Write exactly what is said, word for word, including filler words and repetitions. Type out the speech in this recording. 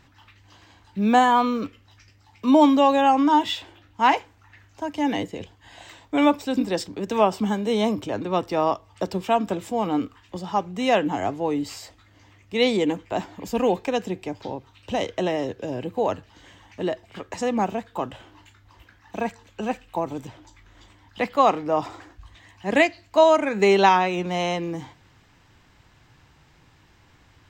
Men måndagar annars, nej, tackar jag nej till. Men det var absolut inte det. Vet du vad som hände egentligen? Det var att jag, jag tog fram telefonen och så hade jag den här voice-grejen uppe. Och så råkade jag trycka på play, eller eh, rekord. Eller, säger man rekord? Re- rekord. Rekord då. Rekordilainen.